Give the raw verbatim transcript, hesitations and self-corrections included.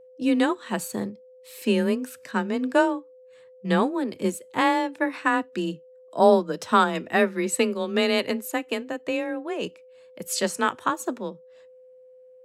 You know, Hassan, feelings come and go. No one is ever happy all the time, every single minute and second that they are awake. It's just not possible.